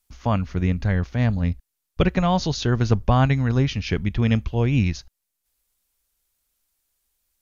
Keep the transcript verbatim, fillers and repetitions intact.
fun for the entire family, but it can also serve as a bonding relationship between employees.